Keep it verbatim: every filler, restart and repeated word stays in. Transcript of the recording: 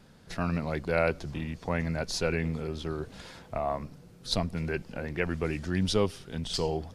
tournament like that, to be playing in that setting, those are um, something that I think everybody dreams of, and so